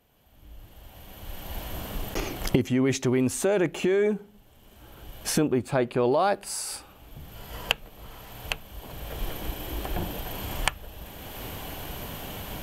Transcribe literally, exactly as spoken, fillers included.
If you wish to insert a cue, simply take your lights,